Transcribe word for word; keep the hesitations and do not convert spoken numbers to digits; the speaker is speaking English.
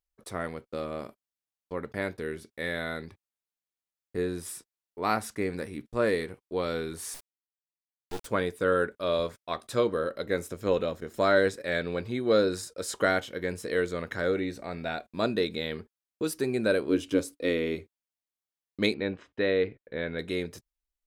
time with the Florida Panthers, and his last game that he played was the twenty-third of October against the Philadelphia Flyers, and when he was a scratch against the Arizona Coyotes on that Monday game, was thinking that it was just a maintenance day and a game to